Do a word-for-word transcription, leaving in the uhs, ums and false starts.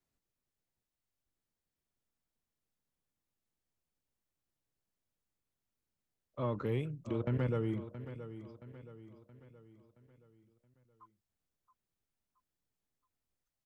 Ok, yo también me la vi.